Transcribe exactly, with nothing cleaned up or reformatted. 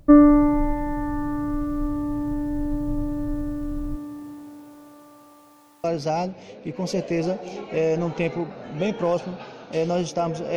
E com certeza, é, num tempo bem próximo, é, nós estamos... É,